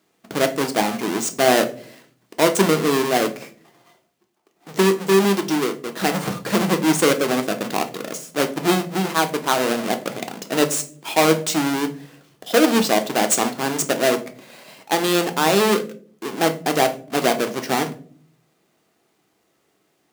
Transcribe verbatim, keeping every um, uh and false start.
put up those boundaries. But ultimately, like, they, they need to do it, kind of, kind of what you say if they want to fucking talk to us. Like, we, we have the power and the upper hand. And it's hard to hold yourself to that sometimes, but, like, I mean, I, my, my dad, my dad voted for Trump.